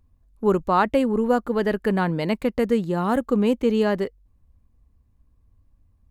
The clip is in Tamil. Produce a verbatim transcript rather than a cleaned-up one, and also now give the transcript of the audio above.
ஒரு பாட்டை உருவாக்குவதற்கு நான் மெனக்கெட்டது யாருக்குமே தெரியாது.